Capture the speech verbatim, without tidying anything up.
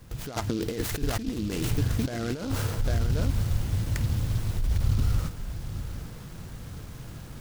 It's consuming me. Fair enough, fair enough.